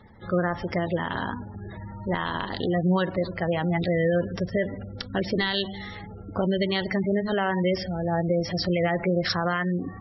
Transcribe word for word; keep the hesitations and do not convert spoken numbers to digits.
ecográficas la, la, las muertes que había a mi alrededor. Entonces, al final, cuando tenía las canciones hablaban de eso, hablaban de esa soledad que dejaban